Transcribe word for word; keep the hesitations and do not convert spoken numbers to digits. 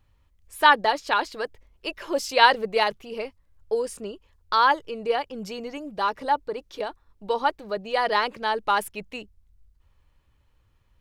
ਸਾਡਾ ਸ਼ਾਸ਼ਵਤ ਇੱਕ ਹੁਸ਼ਿਆਰ ਵਿਦਿਆਰਥੀ ਹੈ! ਉਸ ਨੇ ਆਲ ਇੰਡੀਆ ਇੰਜੀਨੀਅਰਿੰਗ ਦਾਖਲਾ ਪ੍ਰੀਖਿਆ ਬਹੁਤ ਵਧੀਆ ਰੈਂਕ ਨਾਲ ਪਾਸ ਕੀਤੀ।